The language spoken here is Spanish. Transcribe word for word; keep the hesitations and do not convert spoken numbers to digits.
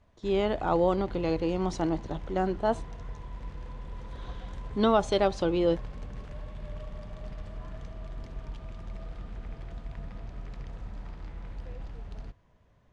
Cualquier abono que le agreguemos a nuestras plantas no va a ser absorbido.